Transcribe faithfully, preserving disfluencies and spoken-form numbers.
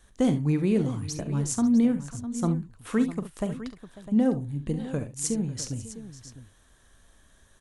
Then we realized that by some miracle, some freak of fate, no one had been hurt seriously.